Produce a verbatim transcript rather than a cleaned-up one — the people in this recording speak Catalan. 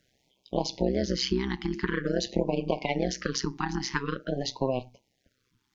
Les polles eixien aquell carreró desproveït de canyes que el seu pas deixava al descobert.